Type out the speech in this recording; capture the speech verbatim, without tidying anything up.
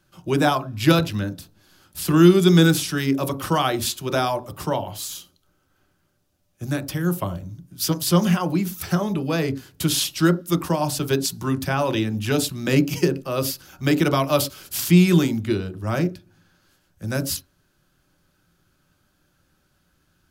without judgment through the ministry of a Christ without a cross. Isn't that terrifying? Some, somehow we've found a way to strip the cross of its brutality and just make it us, make it about us feeling good, right? And that's